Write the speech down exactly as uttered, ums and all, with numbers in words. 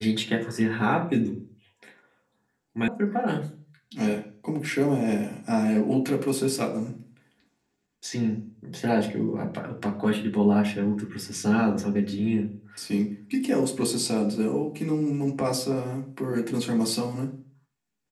a gente quer fazer rápido, mas preparar. É, como que chama? É, ah, é ultraprocessada, né? Sim, você acha que o, a pa- o pacote de bolacha é ultraprocessado, salgadinho? Sim. O que que é os processados? É o que não, não passa por transformação, né?